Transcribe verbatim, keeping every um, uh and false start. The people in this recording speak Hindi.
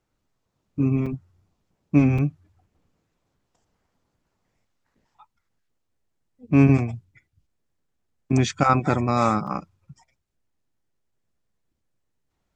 हम्म। हम्म। हम्म। निष्काम कर्म, हाँ।